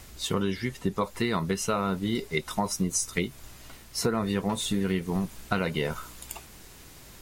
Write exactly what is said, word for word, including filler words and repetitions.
Sur les Juifs déportés en Bessarabie et Transnistrie, seuls environ survivront à la guerre.